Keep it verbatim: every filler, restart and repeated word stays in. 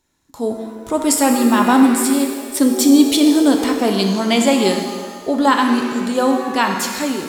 खौ प्रफेसारनि माबा मोनसे सोंथिनि फिन होनो थाखाय लिंहरनाय जायो, अब्ला आंनि उदैयाव गान्थि खायो।